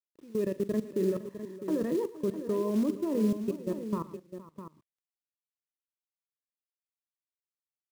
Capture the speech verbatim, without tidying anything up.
Figurati, tranquillo. Allora, io ascolto molto volentieri in realtà.